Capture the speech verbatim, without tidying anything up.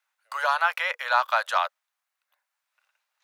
Guyana کے علاقہ جات